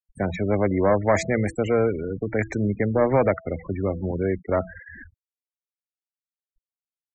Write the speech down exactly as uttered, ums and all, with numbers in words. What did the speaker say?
się zawaliła. Właśnie myślę, że tutaj czynnikiem była woda, która wchodziła w mury, która